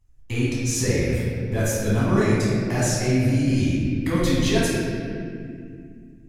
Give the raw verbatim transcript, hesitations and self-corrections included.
eight save. That's the number eight, S A V E. Go to Jet